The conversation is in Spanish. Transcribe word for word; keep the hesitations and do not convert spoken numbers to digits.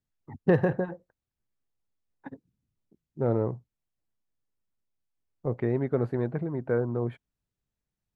No, no. Ok, mi conocimiento es limitado en Notion.